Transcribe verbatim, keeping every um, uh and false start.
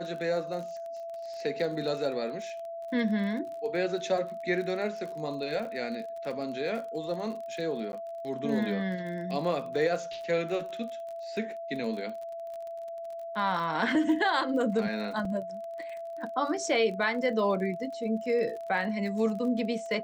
sadece beyazdan seken bir lazer varmış. Hı hı. O beyaza çarpıp geri dönerse kumandaya, yani tabancaya, o zaman şey oluyor. Vurdun hmm. oluyor. Ama beyaz kağıda tut, sık, yine oluyor. Aa, anladım. Aynen. Anladım. Ama şey bence doğruydu. Çünkü ben hani vurdum gibi hissettim.